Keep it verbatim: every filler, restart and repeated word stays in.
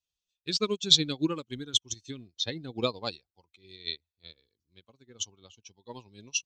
Esta noche se inaugura la primera exposición, se ha inaugurado, vaya, porque eh, me parece que era sobre las ocho, poco más o menos,